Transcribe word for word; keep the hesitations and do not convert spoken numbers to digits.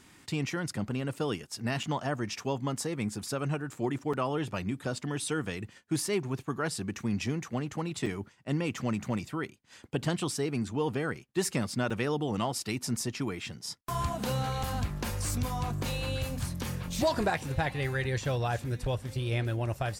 Insurance Company and Affiliates. National average twelve-month savings of seven hundred forty-four dollars by new customers surveyed who saved with Progressive between June twenty twenty-two and May twenty twenty-three. Potential savings will vary. Discounts not available in all states and situations. All the small things. Welcome back to the Pack-A-Day Radio Show, live from the twelve fifty A M and one oh five point